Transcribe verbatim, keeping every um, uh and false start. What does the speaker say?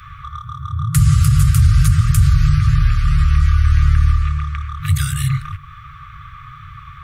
I got in.